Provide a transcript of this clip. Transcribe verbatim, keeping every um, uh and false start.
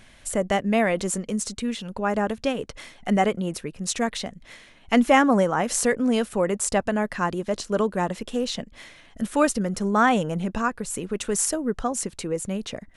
said that marriage is an institution quite out of date and that it needs reconstruction. And family life certainly afforded Stepan Arkadyevitch little gratification and forced him into lying and hypocrisy, which was so repulsive to his nature.